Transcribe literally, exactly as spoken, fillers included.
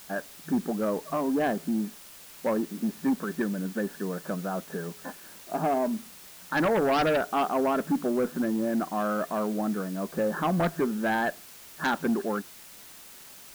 that people go, oh yeah, he's, well, he's superhuman is basically what it comes out to. Um, I know a lot of a, a lot of people listening in are, are wondering, okay, how much of that happened or